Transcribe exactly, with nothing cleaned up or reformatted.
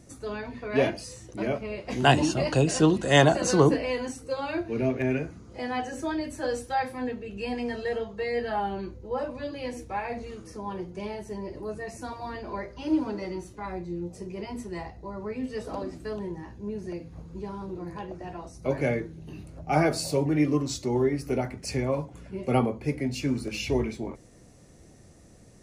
Storm, correct? Yes. Yep. Okay. Nice. Okay. Salute to Anna. Salute, Salute to Anna Storm. What up, Anna? And I just wanted to start from the beginning a little bit. Um, what really inspired you to want to dance? And was there someone or anyone that inspired you to get into that? Or were you just always feeling that music young? Or how did that all start? Okay. I have so many little stories that I could tell, yeah. but I'm going to pick and choose the shortest one.